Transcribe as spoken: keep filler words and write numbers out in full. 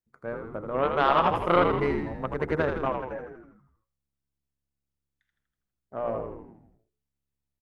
فاهم؟ فاللي هو انا انا هخسر ليه؟ هما كده كده هيطلعوا قدام. اه